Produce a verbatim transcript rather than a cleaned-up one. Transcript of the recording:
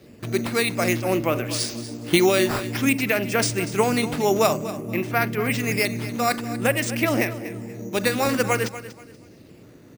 betrayed by his own brothers. He was treated unjustly, thrown into a well. In fact, originally they had thought, let us kill him. But then one of the brothers